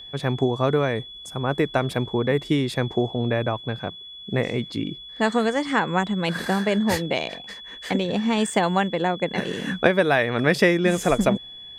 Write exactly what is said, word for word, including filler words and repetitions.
เอาแชมพูเข้าด้วยสามารถติดตามแชมพูได้ที่แชมพูฮงแดด็อกนะครับใน ไอ จี แล้วคนก็จะถามว่าทำไมถึงต้องเป็นฮงแดอันนี้ให้แซลมอนไปเล่ากันเอาเองไม่เป็นไรมันไม่ใช่เรื่องสลักซับ